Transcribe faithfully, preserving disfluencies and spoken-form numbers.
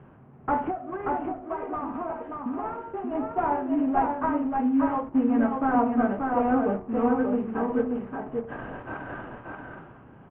I kept breathing like my heart, melting inside of me like ice, like melting in a fountain, and a fire with no release. I just